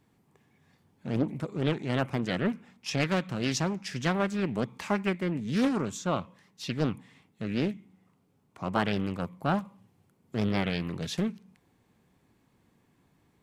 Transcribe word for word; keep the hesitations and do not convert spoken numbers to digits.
연합한 자를 죄가 더 이상 주장하지 못하게 된 이유로서 지금 여기 법 아래 있는 것과 왼 아래에 있는 것을